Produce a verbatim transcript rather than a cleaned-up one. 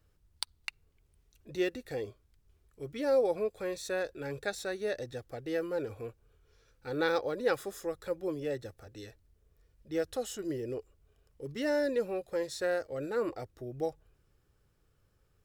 Deɛ di kan, obiara wɔ ho kwan sɛ nankasa yɛ agyapadeɛ ma ne ho, anaa ɔne afoforɔ ka bom yɛ agyapadeɛ. Deɛ ɛtɔ so mmienu, obiara ne ho kwan sɛ ɔnam apoobɔ